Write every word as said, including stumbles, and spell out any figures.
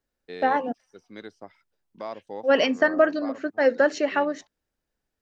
آه، فعلا. استثمري صح، بعرف هو اوفر الانسان برضو المفروض ما آه، يفضلش فلوسي فين. يحوش